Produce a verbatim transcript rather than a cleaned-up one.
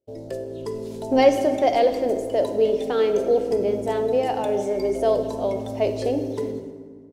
Most of the elephants that we find orphaned in Zambia are as a result of poaching.